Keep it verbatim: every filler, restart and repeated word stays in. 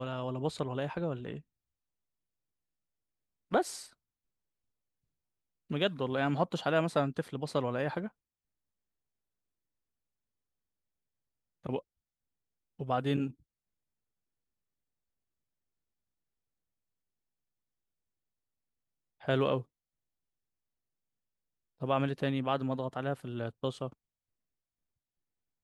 ولا ولا بصل ولا اي حاجه ولا ايه؟ بس. بجد والله، يعني ما احطش عليها مثلا تفل بصل ولا اي حاجه؟ طب وبعدين؟ حلو قوي. طب اعمل ايه تاني بعد ما اضغط عليها في الطاسه؟